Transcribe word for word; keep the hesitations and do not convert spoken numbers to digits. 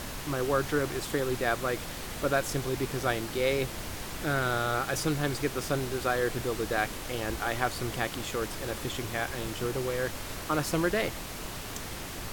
my wardrobe is fairly dad-like, but that's simply because I am gay. Uh, I sometimes get the sudden desire to build a deck, and I have some khaki shorts and a fishing hat I enjoy to wear on a summer day.